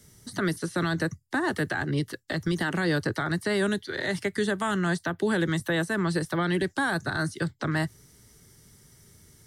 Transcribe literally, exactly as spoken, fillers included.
Sitä, mistä sanoit, että päätetään niitä, että mitä rajoitetaan. Että se ei ole nyt ehkä kyse vaan noista puhelimista ja semmoisesta, vaan ylipäätään, jotta me